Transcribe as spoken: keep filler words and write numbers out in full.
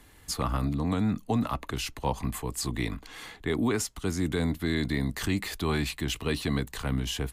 zu Handlungen unabgesprochen vorzugehen. Der U S-Präsident will den Krieg durch Gespräche mit Kreml-Chef